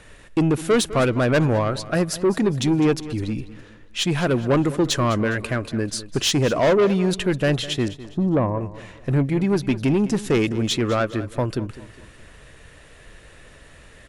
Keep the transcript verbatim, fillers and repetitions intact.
In the first part of my memoirs, I have spoken of Juliet's beauty. She had a wonderful charm in her countenance, but she had already used her advantages too long, and her beauty was beginning to fade when she arrived in Fontainebleau.